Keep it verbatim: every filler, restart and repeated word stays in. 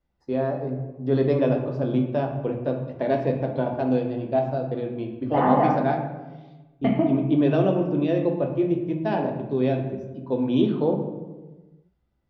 Sí, ah, eh, yo le tenga las cosas listas por esta, esta gracia de estar trabajando desde mi casa, tener mi, mi home office Claro. acá, y, y me y me da una oportunidad de compartir distintas a las que tuve antes. Y con mi hijo